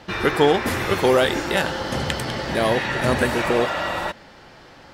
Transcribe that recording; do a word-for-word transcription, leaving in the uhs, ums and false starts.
We're cool. We're cool, right? Yeah. No, I don't think we're cool.